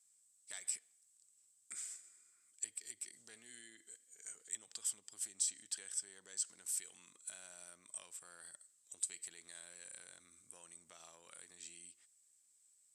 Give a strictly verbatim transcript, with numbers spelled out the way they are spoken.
Kijk, ik, ik, ik ben nu in opdracht van de provincie Utrecht weer bezig met een film um, over ontwikkelingen, um, woningbouw, energie.